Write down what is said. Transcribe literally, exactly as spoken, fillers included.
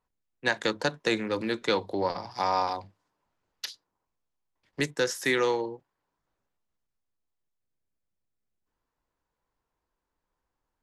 Nhạc kiểu thất tình giống như kiểu của uh, mít tơ Siro.